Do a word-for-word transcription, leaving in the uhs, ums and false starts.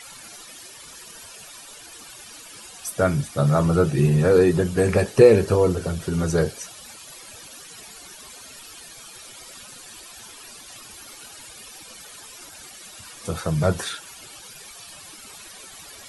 استنى استنى، المزاد ايه؟ ده, ده, ده التالت هو اللي كان في المزاد. منتخب بدر.